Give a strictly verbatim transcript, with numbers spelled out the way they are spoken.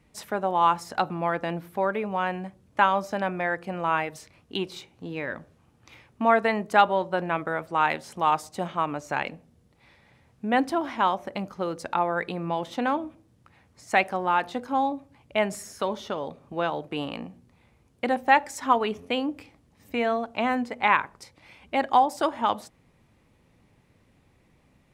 for the loss of more than forty-one thousand American lives each year, more than double the number of lives lost to homicide. Mental health includes our emotional, psychological, and social well-being. It affects how we think, feel, and act. It also helps